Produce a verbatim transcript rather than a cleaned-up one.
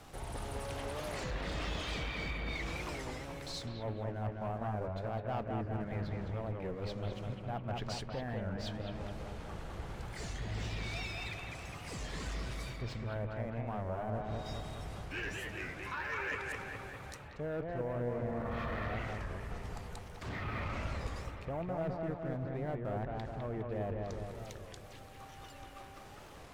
Probably not far out. I doubt these enemies will really give us much, not much experience. Get some retaining while we're at it. Territory. Kill the rest of your friends. Be right back. Oh, you're dead.